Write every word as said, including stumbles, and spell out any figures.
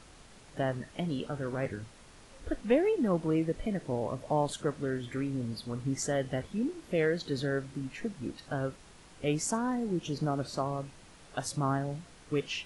than any other writer, put very nobly the pinnacle of all Scribbler's dreams when he said that human affairs deserve the tribute of a sigh which is not a sob, a smile which